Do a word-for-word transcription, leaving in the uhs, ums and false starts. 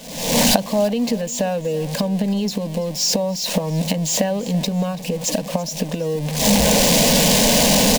According to the survey, companies will both source from and sell into markets across the globe.